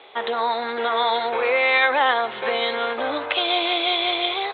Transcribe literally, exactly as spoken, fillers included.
I don't know where I've been looking.